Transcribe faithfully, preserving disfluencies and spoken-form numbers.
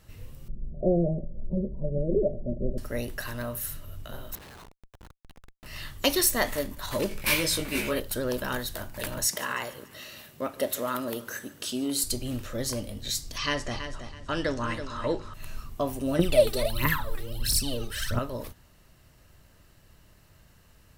And I, I really do. I think it was a great kind of, uh, I guess that the hope, I guess, would be what it's really about, is about, you know, this guy who gets wrongly accused to be in prison and just has that, has that underlying hope of one day getting out, and you see him struggle.